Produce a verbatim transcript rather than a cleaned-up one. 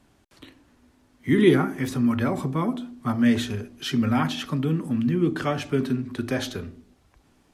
Julia heeft een model gebouwd waarmee ze simulaties kan doen om nieuwe kruispunten te testen.